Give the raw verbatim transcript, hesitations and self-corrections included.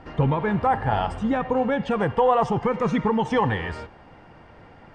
Toma ventajas y aprovecha de todas las ofertas y promociones.